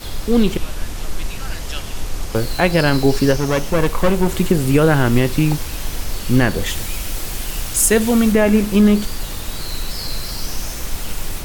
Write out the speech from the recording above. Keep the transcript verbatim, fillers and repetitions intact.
اونی که اگرم گفتی دفعه بعدی برای کاری گفتی که زیاد اهمیتی نداشته. سومین دلیل اینه که